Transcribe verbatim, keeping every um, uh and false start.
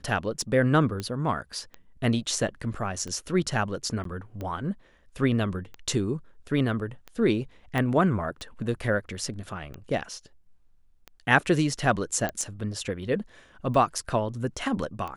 tablets bear numbers or marks, and each set comprises three tablets numbered one, three numbered two, three numbered three, and one marked with a character signifying guest. After these tablet sets have been distributed, a box called the tablet box